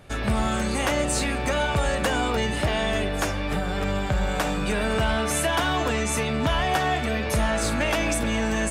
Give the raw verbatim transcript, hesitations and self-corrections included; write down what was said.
Won't let you go though it hurts. Your love's always in my heart. Your touch makes me lose